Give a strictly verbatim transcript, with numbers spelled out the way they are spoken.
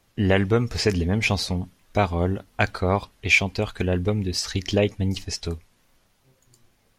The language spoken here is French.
L'album possède les mêmes chansons, paroles, accords et chanteurs que l'album de Streetlight Manifesto.